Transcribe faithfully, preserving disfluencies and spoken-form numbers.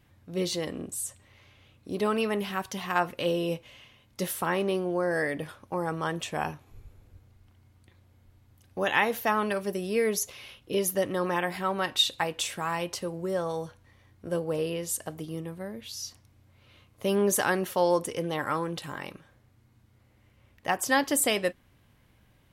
visions. You don't even have to have a defining word or a mantra. What I've found over the years is that no matter how much I try to will the ways of the universe, things unfold in their own time. That's not to say that